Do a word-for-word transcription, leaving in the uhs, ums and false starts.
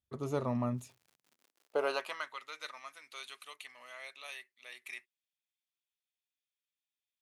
Cartas de romance. Pero ya que me acuerdas de romance, entonces yo creo que me voy a ver la de la de Creep.